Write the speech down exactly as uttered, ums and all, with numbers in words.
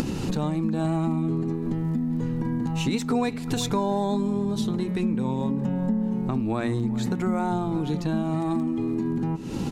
time down. She's quick to scorn the sleeping dawn and wakes the drowsy town.